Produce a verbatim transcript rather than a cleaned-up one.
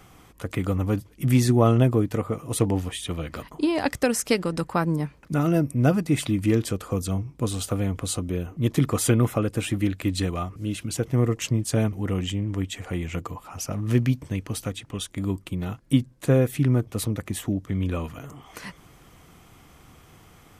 takiego nawet wizualnego i trochę osobowościowego. I aktorskiego, dokładnie. No ale nawet jeśli wielcy odchodzą, pozostawiają po sobie nie tylko synów, ale też i wielkie dzieła. Mieliśmy setną rocznicę urodzin Wojciecha Jerzego Hasa, wybitnej postaci polskiego kina. I te filmy to są takie słupy milowe.